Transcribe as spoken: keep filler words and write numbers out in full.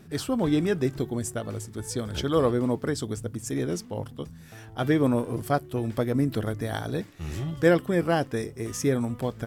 E sua moglie mi ha detto come stava la situazione, cioè loro avevano preso questa pizzeria da asporto, avevano fatto un pagamento rateale, mm-hmm. per alcune rate eh, si erano un po'